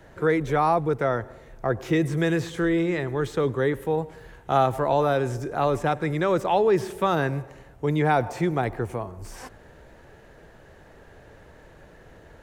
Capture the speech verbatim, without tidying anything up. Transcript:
Great job with our, our kids ministry, and we're so grateful uh, for all that is, all is happening. You know, it's always fun when you have two microphones.